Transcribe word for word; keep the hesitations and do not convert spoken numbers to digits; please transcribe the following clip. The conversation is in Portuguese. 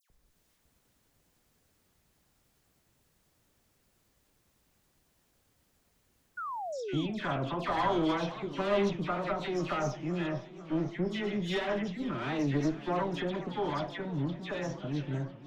Sim, cara, total. Eu acho que quando a gente para pra pensar assim, né? O filme ele viaja demais, ele explora um tema que, pô, eu acho que é muito interessante, né?